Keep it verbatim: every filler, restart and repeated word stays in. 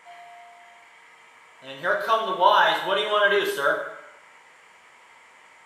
And here come the wise. What do you want to do, sir?